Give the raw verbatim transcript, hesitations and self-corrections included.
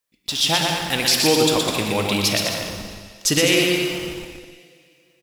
to chat and explore the topic in more detail. Today,